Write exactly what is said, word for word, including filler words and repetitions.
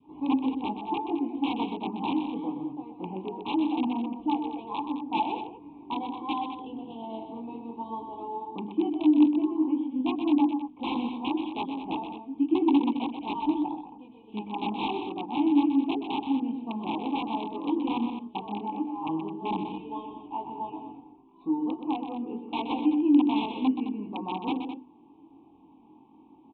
Hat sich das Trockengetreide wieder eingebunden. So hält es an und dann everything up is safe. And it has in here removable little. Und hier drin befinden sich, wie sagt man das, kleine Treibstoffpads. Die geben diesen extra Push ab. Die kann man aus oder reinmachen, ganz abhängig von der Oberweise und dem, was man mit dem Kreise wünscht. Zurückhaltung ist bei der Bikini-Wahl in diesem Sommer hoch.